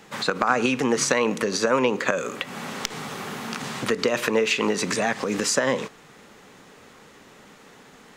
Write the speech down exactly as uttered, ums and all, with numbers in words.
So by even the same, the zoning code, the definition is exactly the same.